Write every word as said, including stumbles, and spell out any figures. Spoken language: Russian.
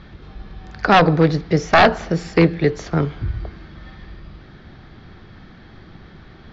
Как будет писаться сыплется?